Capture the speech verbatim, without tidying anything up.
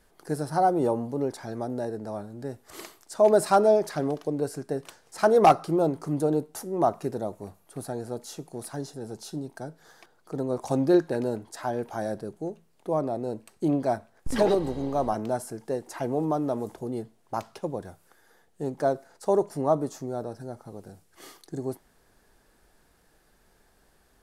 그래서 사람이 염분을 잘 만나야 된다고 하는데, 처음에 산을 잘못 건드렸을 때 산이 막히면 금전이 툭 막히더라고요. 조상에서 치고 산신에서 치니까. 그런 걸 건들 때는 잘 봐야 되고, 또 하나는 인간, 새로 누군가 만났을 때 잘못 만나면 돈이 막혀버려. 그러니까 서로 궁합이 중요하다고 생각하거든. 그리고